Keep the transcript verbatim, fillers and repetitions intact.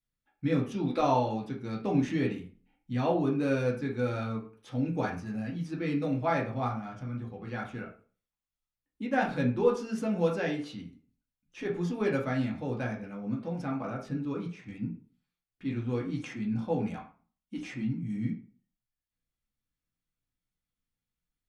没有住到这个洞穴里，姚文的这个虫管子呢一直被弄坏的话呢，他们就活不下去了。一旦很多只生活在一起，却不是为了繁衍后代的呢，我们通常把它称作一群，譬如说一群候鸟、一群鱼。